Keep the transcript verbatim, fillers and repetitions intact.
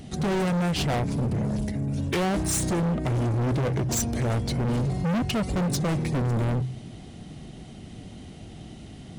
Diana Scharfenberg, Ärztin, Ayurveda-Expertin, Mutter von zwei Kindern.